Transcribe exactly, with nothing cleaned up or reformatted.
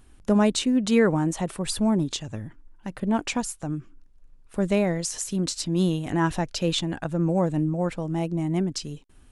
Though my two dear ones had forsworn each other, I could not trust them, for theirs seemed to me an affectation of a more than mortal magnanimity.